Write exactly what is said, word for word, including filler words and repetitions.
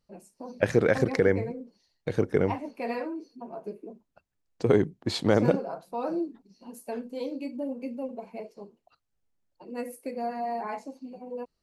بس اخر اخر اخر كلام. كلام. اخر كلام. اخر كلام هبقى طفلة. طيب عشان اشمعنى؟ الاطفال مستمتعين جدا جدا بحياتهم، ناس كده عايشة في